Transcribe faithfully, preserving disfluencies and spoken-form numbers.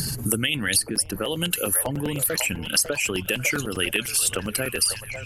The main risk is development of fungal infection, especially denture-related stomatitis.